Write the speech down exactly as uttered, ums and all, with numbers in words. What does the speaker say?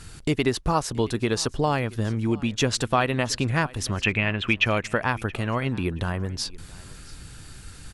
If it is possible to get a supply of them, you would be justified in asking half as much again as we charge for African or Indian diamonds.